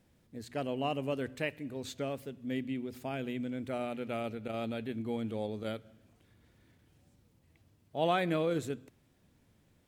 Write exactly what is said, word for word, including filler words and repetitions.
It's got a lot of other technical stuff that may be with Philemon and da-da-da-da-da, and I didn't go into all of that. All I know is that